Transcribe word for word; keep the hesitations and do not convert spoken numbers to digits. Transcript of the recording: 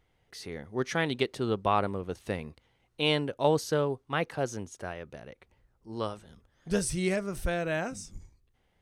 here. We're trying to get to the bottom of a thing. And also, my cousin's diabetic. Love him. Does he have a fat ass?